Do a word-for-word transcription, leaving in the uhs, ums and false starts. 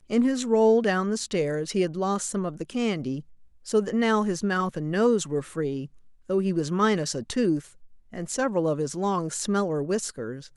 In his roll down the stairs he had lost some of the candy, so that now his mouth and nose were free, though he was minus a tooth and several of his long smeller whiskers.